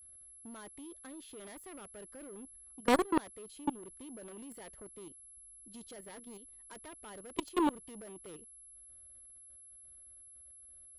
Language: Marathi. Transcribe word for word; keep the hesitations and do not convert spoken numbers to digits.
माती आणि शेणाचा वापर करून गौरमातेची मूर्ती बनवली जात होती, जिच्या जागी आता पार्वतीची मूर्ती बनते.